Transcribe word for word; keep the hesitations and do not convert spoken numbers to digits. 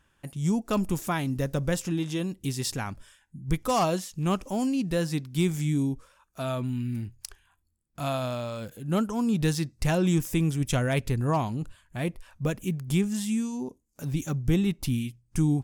and you come to find that the best religion is Islam, because not only does it give you um uh not only does it tell you things which are right and wrong, right, but it gives you the ability to